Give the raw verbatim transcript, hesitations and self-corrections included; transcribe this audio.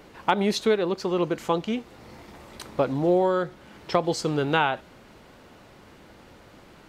I'm used to it. It looks a little bit funky, but more troublesome than that